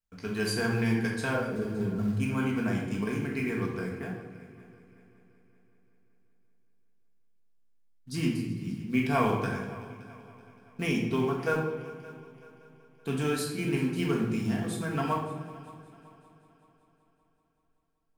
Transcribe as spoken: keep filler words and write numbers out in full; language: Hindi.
मतलब जैसे हमने कच्चा अ, नमकीन वाली बनाई थी, वही मटेरियल होता है क्या? जी जी जी, मीठा होता है। नहीं तो मतलब, तो जो इसकी निमकी बनती है उसमें नमक।